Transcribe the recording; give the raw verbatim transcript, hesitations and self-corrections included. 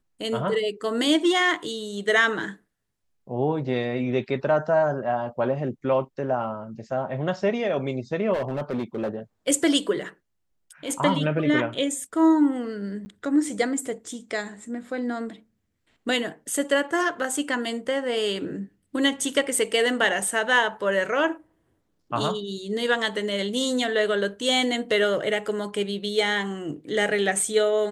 Ajá. entre comedia y drama. Oye, ¿y de qué trata? la- ¿Cuál es el plot de la de esa? ¿Es una serie o miniserie o es una película ya? Es película. Es Ah, una película, película. es con, ¿cómo se llama esta chica? Se me fue el nombre. Bueno, se trata básicamente de mm, una chica que se queda embarazada por error Ajá. y no iban a tener el niño, luego lo tienen, pero era como que vivían la relación